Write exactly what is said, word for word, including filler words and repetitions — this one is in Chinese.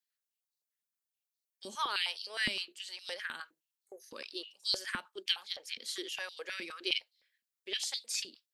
我后来因为就是因为他不回应，或者是他不当下解释，所以我就有点比较生气。